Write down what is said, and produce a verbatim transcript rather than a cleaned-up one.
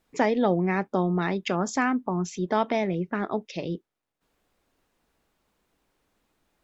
仔盧押道買左三磅士多啤梨返屋企